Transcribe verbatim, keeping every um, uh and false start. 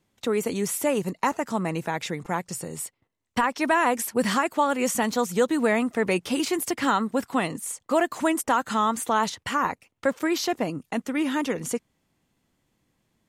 Factories that use safe and ethical manufacturing practices. Pack your bags with high-quality essentials you'll be wearing for vacations to come with Quince. Go to quince dot com slash pack for free shipping and three sixty